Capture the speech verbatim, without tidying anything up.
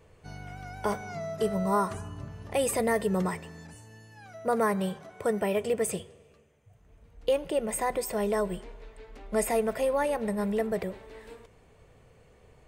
इबुंगो आई सनागी ममानी ममानी phone पाइरक्लिबसे M के मसादु स्वाइलावी ngасai makai wa yam nangang lambadu